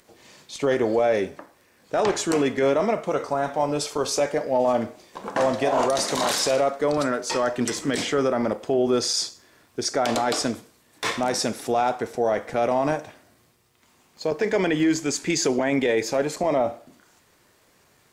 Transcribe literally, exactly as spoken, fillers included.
straight away. That looks really good. I'm going to put a clamp on this for a second while I'm while I'm getting the rest of my setup going, and so I can just make sure that I'm going to pull this this guy nice and nice and flat before I cut on it. So I think I'm going to use this piece of Wenge. So I just want to